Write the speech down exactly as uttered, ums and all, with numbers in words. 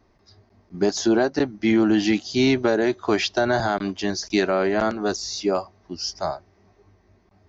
به صورت بیولوژیکی برای کشتن همجنسگرایان و سیاهپوستان